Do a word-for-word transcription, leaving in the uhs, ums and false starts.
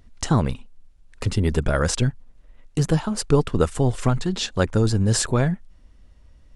"Tell me," continued the barrister, "is the house built with a full frontage like those in this square?"